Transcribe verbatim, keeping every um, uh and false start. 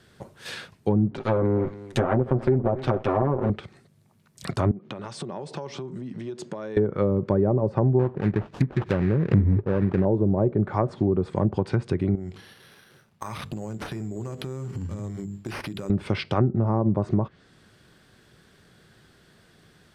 Und ähm, der eine von zehn bleibt halt da und dann, dann hast du einen Austausch, so wie, wie jetzt bei, äh, bei Jan aus Hamburg und das zieht sich dann. Ne? Und mhm. ähm, genauso Mike in Karlsruhe, das war ein Prozess, der ging acht, neun, zehn Monate, mhm. ähm, bis die dann verstanden haben, was macht